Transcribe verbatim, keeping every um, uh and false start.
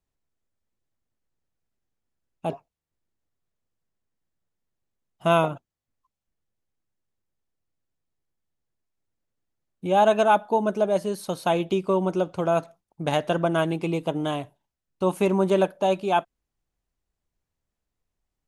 अ- हाँ यार, अगर आपको मतलब ऐसे सोसाइटी को मतलब थोड़ा बेहतर बनाने के लिए करना है, तो फिर मुझे लगता है कि आप